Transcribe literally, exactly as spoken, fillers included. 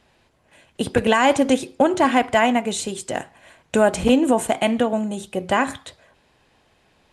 Ich begleite dich unterhalb deiner Geschichte, dorthin, wo Veränderung nicht gedacht